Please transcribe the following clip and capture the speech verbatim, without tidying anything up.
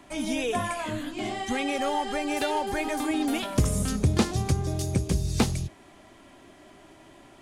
Yeah, bring it on, bring it on, bring the remix.